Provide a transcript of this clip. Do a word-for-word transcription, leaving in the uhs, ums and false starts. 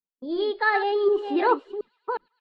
いい加減にしろ。